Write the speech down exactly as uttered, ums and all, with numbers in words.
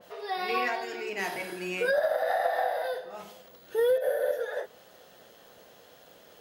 Lina tuloy natin, Lin. Oh.